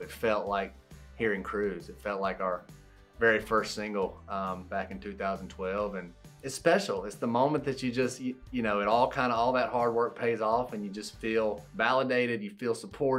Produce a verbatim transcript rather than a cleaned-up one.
It felt like Hearing Cruise. It felt like our very first single um, back in two thousand twelve, and it's special. It's the moment that you just, you, you know, it all kind of, all that hard work pays off, and you just feel validated, you feel supported.